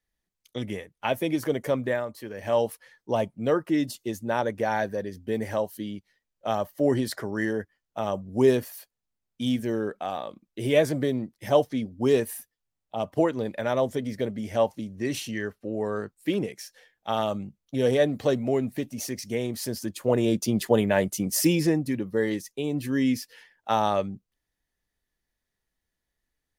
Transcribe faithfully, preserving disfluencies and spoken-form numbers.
Again, I think it's going to come down to the health. Like Nurkic is not a guy that has been healthy uh, for his career uh, with either. Um, he hasn't been healthy with uh, Portland, and I don't think he's going to be healthy this year for Phoenix. Um, you know, he hadn't played more than fifty-six games since the twenty eighteen twenty nineteen season due to various injuries. Um,